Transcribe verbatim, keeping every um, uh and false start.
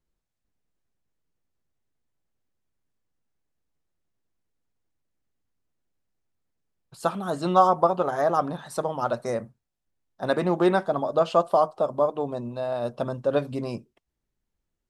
بس احنا عايزين نعرف برضه العيال عاملين حسابهم على كام. انا بيني وبينك انا ما اقدرش ادفع اكتر برضه من آه، تمن تلاف جنيه.